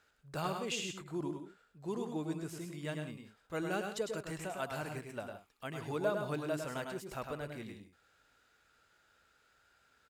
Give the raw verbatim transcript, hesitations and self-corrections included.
दहावे शीख गुरु गुरु गोविंद सिंग यांनी प्रल्हादच्या कथेचा आधार घेतला आणि होला मोहल्ला सणाची स्थापना केली.